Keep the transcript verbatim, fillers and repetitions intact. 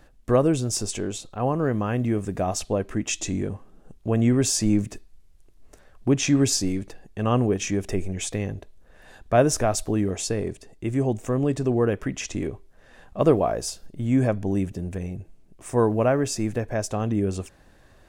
Brothers and sisters, I want to remind you of the gospel I preached to you, when you received, which you received, and on which you have taken your stand. By this gospel you are saved, if you hold firmly to the word I preached to you. Otherwise, you have believed in vain. For what I received I passed on to you as a